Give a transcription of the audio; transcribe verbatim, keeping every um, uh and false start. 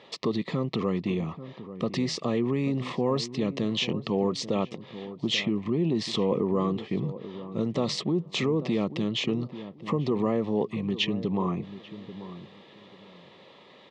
to the counter idea. That is, I reinforced the attention towards that which he really saw around him, and thus withdrew the attention from the rival image in the mind.